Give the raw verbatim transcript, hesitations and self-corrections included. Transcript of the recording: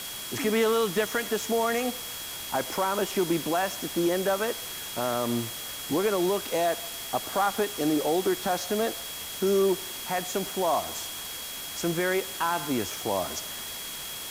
It's going to be a little different this morning. I promise you'll be blessed at the end of it. Um, we're going to look at a prophet in the Older Testament who had some flaws, some very obvious flaws.